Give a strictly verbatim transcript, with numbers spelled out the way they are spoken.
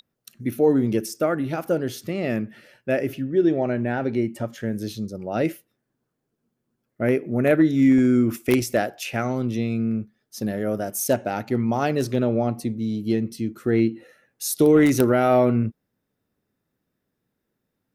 before we even get started, you have to understand that if you really want to navigate tough transitions in life, right, whenever you face that challenging scenario, that setback, your mind is going to want to begin to create stories around